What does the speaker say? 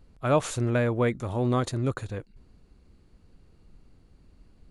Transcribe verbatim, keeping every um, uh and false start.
I often lay awake the whole night and look at it.